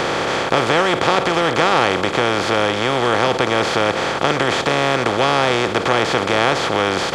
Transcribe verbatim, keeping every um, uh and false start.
a very popular guy because uh, you were helping us uh, understand why the price of gas was